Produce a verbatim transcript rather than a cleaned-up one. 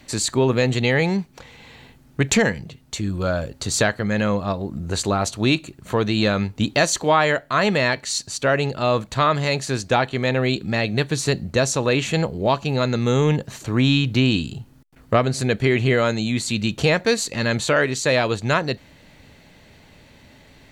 Texas School of Engineering returned to uh, to Sacramento uh, this last week for the um, the Esquire IMAX starting of Tom Hanks's documentary Magnificent Desolation, Walking on the Moon three D. Robinson appeared here on the U C D campus, and I'm sorry to say I was not in a